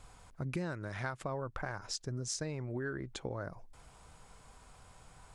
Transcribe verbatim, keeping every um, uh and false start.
Again a half hour passed in the same weary toil.